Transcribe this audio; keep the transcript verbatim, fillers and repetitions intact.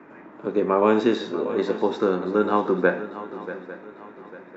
okay my one says it's a poster learn how to bet